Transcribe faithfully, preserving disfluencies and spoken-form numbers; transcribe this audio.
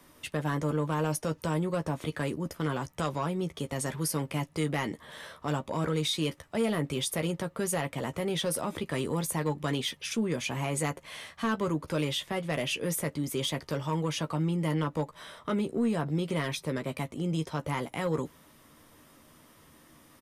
és bevándorló választotta a nyugat-afrikai útvonalat tavaly, mint kétezer-huszonkettőben. A lap arról is írt, a jelentés szerint a Közel-Keleten és az afrikai országokban is súlyos a helyzet. Háborúktól és fegyveres összetűzésektől hangosak a mindennapok, ami újabb migráns tömegeket indíthat el Európában.